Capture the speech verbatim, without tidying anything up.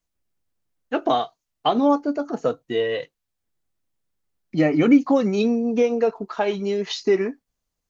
やっぱ、あの暖かさって、いや、よりこう人間がこう介入してる